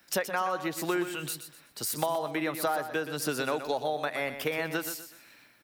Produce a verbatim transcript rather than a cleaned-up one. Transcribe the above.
technology solutions to small and medium-sized businesses in Oklahoma and Kansas.